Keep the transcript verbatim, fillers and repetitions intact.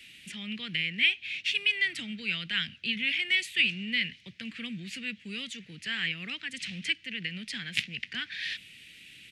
선거 내내 힘 있는 정부 여당 일을 해낼 수 있는 어떤 그런 모습을 보여주고자 여러 가지 정책들을 내놓지 않았습니까?